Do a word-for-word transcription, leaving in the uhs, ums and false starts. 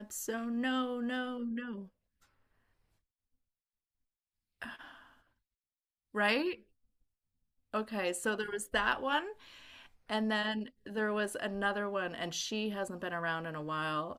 So no, no, no. Right? Okay, so there was that one, and then there was another one, and she hasn't been around in a while.